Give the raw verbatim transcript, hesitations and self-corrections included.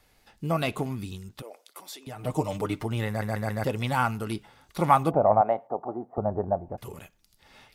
Non è convinto, consigliando a Colombo di punire i terminandoli, trovando però la netta opposizione del navigatore,